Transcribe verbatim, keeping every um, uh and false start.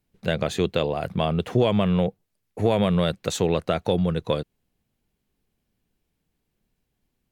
teidän kanssa jutellaan, että mä oon nyt huomannut, huomannut että sulla tämä kommunikointi